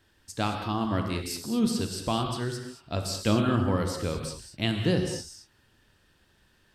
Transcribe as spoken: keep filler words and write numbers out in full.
dot com are the exclusive sponsors of Stoner Horoscopes and this